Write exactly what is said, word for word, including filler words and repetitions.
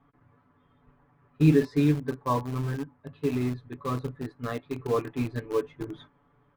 He received the cognomen "Achilles" because of his knightly qualities and virtues.